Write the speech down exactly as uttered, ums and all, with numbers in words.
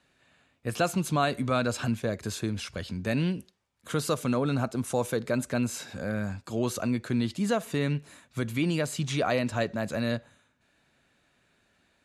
Jetzt lass uns mal über das Handwerk des Films sprechen, denn Christopher Nolan hat im Vorfeld ganz, ganz äh, groß angekündigt, dieser Film wird weniger C G I enthalten als eine